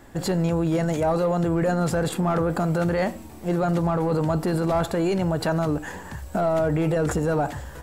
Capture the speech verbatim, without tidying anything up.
ನೀವು ಏನು ಯಾವುದೋ ಒಂದು ವಿಡಿಯೋನ ಸರ್ಚ್ ಮಾಡಬೇಕಂತಂದರೆ ಇದು ಬಂದು ಮಾಡ್ಬೋದು. ಮತ್ತು ಇದು ಲಾಸ್ಟಾಗಿ ನಿಮ್ಮ ಚಾನಲ್ ಡೀಟೇಲ್ಸ್ ಇದೆಯಲ್ಲ